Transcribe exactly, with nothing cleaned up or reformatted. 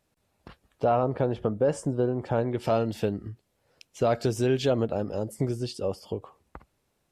Daran kann ich beim besten Willen keinen Gefallen finden, sagte Silja mit einem ernsten Gesichtsausdruck.